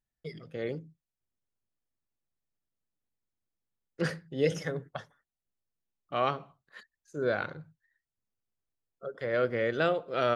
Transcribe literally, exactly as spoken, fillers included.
OK，也讲吧。哦，是啊。OK OK，那呃，